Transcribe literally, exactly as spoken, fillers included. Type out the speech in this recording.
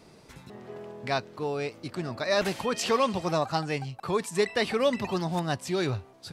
学校へ行くのか。やべ、こいつひょろんぽこだわ、完全に。こいつ絶対ひょろんぽこの方が強いわ。